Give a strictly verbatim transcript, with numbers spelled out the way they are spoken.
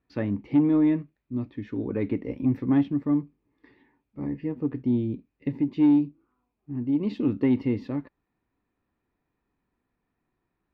saying ten million. I'm not too sure where they get that information from. But if you have a look at the effigy, uh, the initials D T S U C.